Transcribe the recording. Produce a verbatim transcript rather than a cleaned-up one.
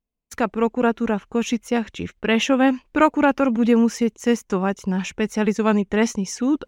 prokuratúra v Košiciach či v Prešove, prokurátor bude musieť cestovať na špecializovaný trestný súd